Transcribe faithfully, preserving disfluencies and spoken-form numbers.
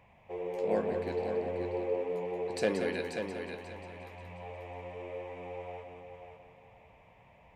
Or we could, or we could attenuate it, attenuate it.